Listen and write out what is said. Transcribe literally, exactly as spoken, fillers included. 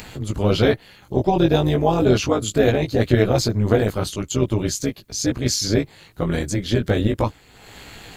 du projet. Au cours des derniers mois, le choix du terrain qui accueillera cette nouvelle infrastructure touristique s'est précisé, comme l'indique Gilles Payet,